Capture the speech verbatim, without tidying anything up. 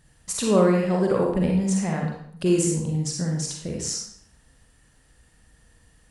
Mister Lorry held it open in his hand, gazing in his earnest face.